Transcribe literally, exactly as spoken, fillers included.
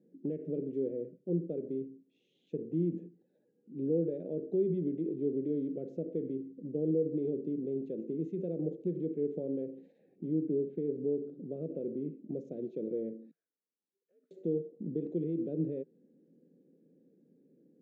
Network जो है उन पर भी शदीद लोड है और कोई भी वीडियो जो वीडियो व्हाट्सएप पे भी डाउनलोड नहीं होती, नहीं चलती। इसी तरह मुख्तलिफ जो प्लेटफॉर्म है यूट्यूब, फेसबुक, वहाँ पर भी मसाइल चल रहे हैं। तो बिल्कुल ही बंद है।